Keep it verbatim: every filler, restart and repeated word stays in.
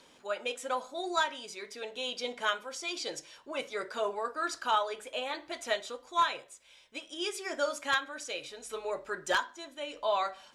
Well, it makes it a whole lot easier to engage in conversations with your coworkers, colleagues, and potential clients. The easier those conversations, the more productive they are,